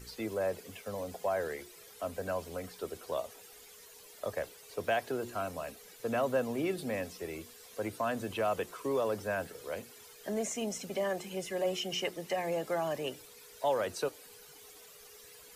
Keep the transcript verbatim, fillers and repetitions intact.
C-led internal inquiry on Bennell's links to the club. Okay, so back to the timeline. Bennell then leaves Man City, but he finds a job at Crewe Alexandra, right? And this seems to be down to his relationship with Dario Gradi. All right, so